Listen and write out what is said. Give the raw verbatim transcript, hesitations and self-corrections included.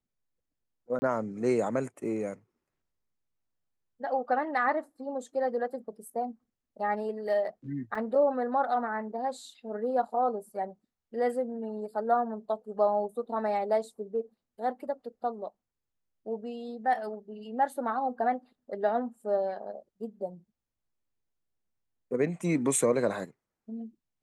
ونعم، ليه؟ عملت ايه يعني؟ لا، وكمان عارف في مشكلة دلوقتي في باكستان. يعني ال... مم. عندهم المرأة ما عندهاش حرية خالص، يعني لازم يخلوها منتقبة وصوتها ما يعلاش في البيت، غير كده بتطلق. وبي... وبيمارسوا معاهم كمان العنف آه، جدا. طب انتي بصي اقول لك على حاجه. مم.